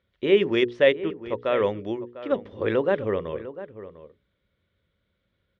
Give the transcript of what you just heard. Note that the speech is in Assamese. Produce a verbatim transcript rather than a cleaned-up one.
এই ৱেবছাইটটোত থকা ৰংবোৰ কিবা ভয় লগা ধৰণৰ